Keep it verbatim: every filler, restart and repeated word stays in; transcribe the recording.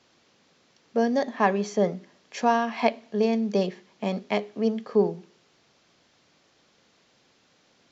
Bernard Harrison Chua Hak Lien Dave and Edwin Koo